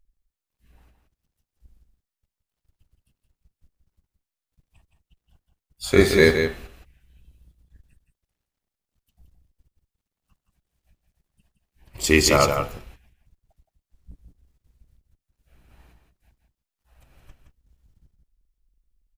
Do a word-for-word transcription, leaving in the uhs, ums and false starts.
Sì, sì. Sì, certo.